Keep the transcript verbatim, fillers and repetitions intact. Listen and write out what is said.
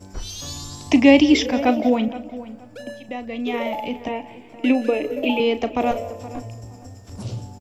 Ты горишь, как огонь. У тебя гоняя это Люба или это парад.